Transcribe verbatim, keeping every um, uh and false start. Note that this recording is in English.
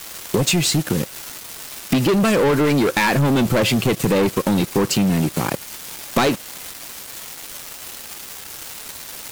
What's your secret? Begin by ordering your at-home impression kit today for only fourteen ninety-five. Bye.